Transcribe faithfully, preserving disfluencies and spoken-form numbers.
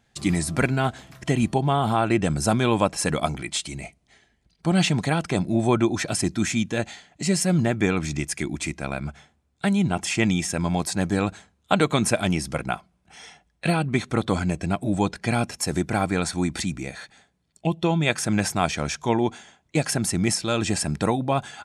z Brna, který pomáhá lidem zamilovat se do angličtiny. Po našem krátkém úvodu už asi tušíte, že jsem nebyl vždycky učitelem. Ani nadšený jsem moc nebyl, a dokonce ani z Brna. Rád bych proto hned na úvod krátce vyprávěl svůj příběh. O tom, jak jsem nesnášel školu, jak jsem si myslel, že jsem trouba